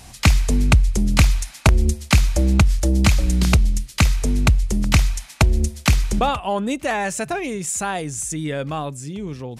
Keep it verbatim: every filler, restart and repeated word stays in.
Bon, on est à sept heures seize, c'est euh, mardi aujourd'hui.